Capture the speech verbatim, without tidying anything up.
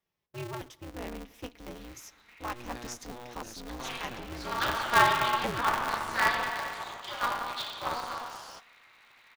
We won't be wearing fig leaves like our distant cousins had in